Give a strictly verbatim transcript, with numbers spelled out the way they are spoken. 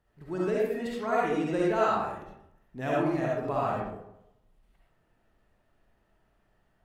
When they finished writing, they died. Now we have the Bible.